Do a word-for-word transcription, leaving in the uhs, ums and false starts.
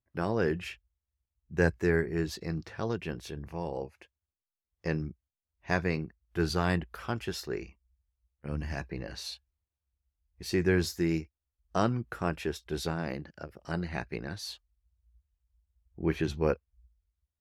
acknowledge that there is intelligence involved in having designed consciously our own happiness. You see, there's the unconscious design of unhappiness, which is what